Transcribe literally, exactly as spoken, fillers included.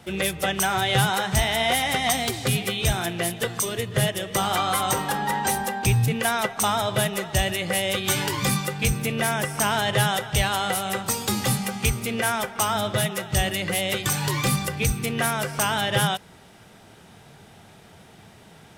ने बनाया है श्री आनंदपुर दरबार। कितना पावन दर है ये, कितना सारा प्यार, कितना पावन दर है, कितना सारा